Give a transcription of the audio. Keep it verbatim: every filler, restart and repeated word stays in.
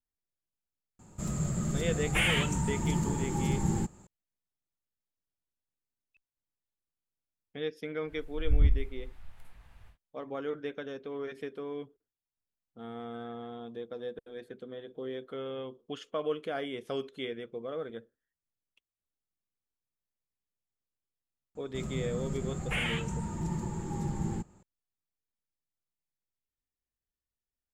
भैया देखिए वन देखिए टू देखिए, मेरे सिंघम के पूरे मूवी देखिए। और बॉलीवुड देखा जाए तो वैसे तो अ, देखा जाए तो वैसे तो मेरे को एक पुष्पा बोल के आई है, साउथ की है, देखो बराबर क्या, वो देखिए, वो भी बहुत पसंद है मेरे को।